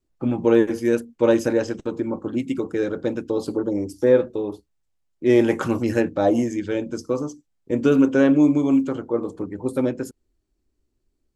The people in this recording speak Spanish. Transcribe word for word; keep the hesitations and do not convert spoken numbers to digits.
como por ahí decías, por ahí salía cierto tema político, que de repente todos se vuelven expertos en la economía del país, diferentes cosas. Entonces me trae muy, muy bonitos recuerdos, porque justamente